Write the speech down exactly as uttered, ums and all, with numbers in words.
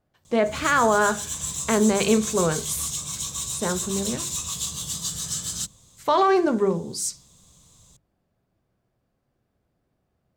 their power and their influence. Sound familiar? Following the rules.